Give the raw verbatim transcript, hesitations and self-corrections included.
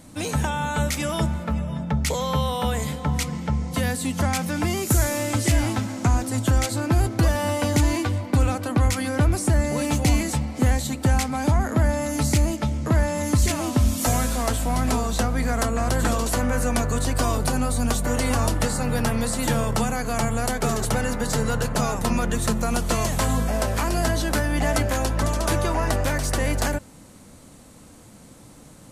Me have you, boy. Yes, you driving me crazy. Yeah. I take drugs on a daily. Pull out the rubber, you're the Mercedes. Yeah, she got my heart racing, racing. Yeah. Foreign cars, foreign hoes, yeah, we got a lot of those. Ten beds on my Gucci coat, ten hoes in the studio. Guess I'm gonna miss you though, but I gotta let her go. Spanish bitches love the call, put my dick shit on the throat. I know that's your baby daddy, bro. Took your wife backstage at a